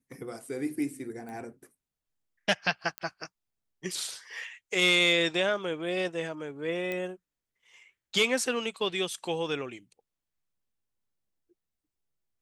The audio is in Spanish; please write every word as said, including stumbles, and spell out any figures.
Eh, Va a ser difícil ganarte. Eh, déjame ver, déjame ver. ¿Quién es el único dios cojo del Olimpo?